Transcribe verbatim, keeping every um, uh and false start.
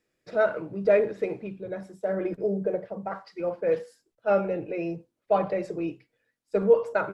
term. We don't think people are necessarily all going to come back to the office permanently five days a week. So what's that